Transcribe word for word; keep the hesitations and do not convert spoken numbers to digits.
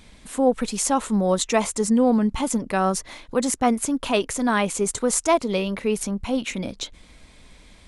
Four pretty sophomores dressed as Norman peasant girls were dispensing cakes and ices to a steadily increasing patronage.